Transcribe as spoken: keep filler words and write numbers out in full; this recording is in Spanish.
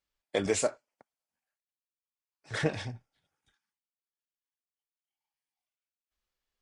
El desa-